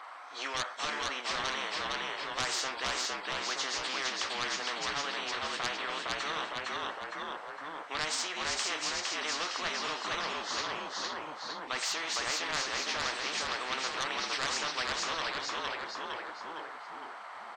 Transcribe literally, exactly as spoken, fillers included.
You are utterly drawn in by something which is geared towards an intelligent five-year-old girl. When I see these kids, they look like little girls. Like seriously, I even have a picture on my Facebook of one of the bronies dressed up like a girl, like a girl, like a girl, like a girl.